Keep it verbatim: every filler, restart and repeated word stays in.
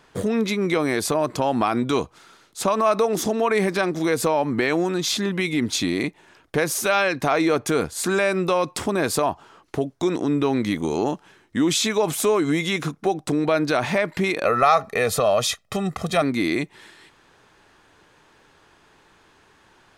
홍진경에서 더 만두, 선화동 소머리 해장국에서 매운 실비김치, 뱃살 다이어트 슬렌더 톤에서 복근 운동기구, 요식업소 위기 극복 동반자 해피락에서 식품 포장기,